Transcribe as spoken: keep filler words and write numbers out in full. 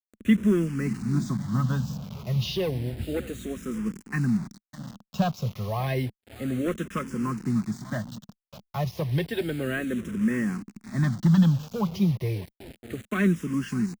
People make use of rivers and share water sources with animals. Taps are dry and water trucks are not being dispatched. I've submitted a memorandum to the mayor and have given him fourteen days to find solutions